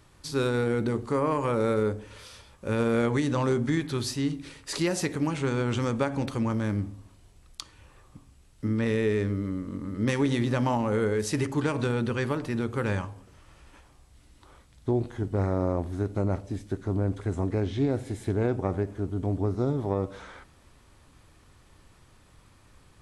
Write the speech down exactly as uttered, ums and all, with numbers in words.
De corps, euh, euh, oui, dans le but aussi. Ce qu'il y a, c'est que moi, je, je me bats contre moi-même. Mais, mais oui, évidemment, euh, c'est des couleurs de, de révolte et de colère. Donc, ben, vous êtes un artiste quand même très engagé, assez célèbre, avec de nombreuses œuvres.